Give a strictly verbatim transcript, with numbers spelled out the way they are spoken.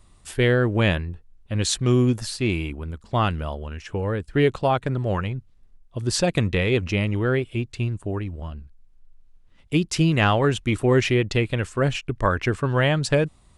fair wind and a smooth sea when the 'Clonmel' went ashore at three o'clock in the morning of the second day of January, eighteen forty-one. Eighteen hours before she had taken a fresh departure from Ram's Head,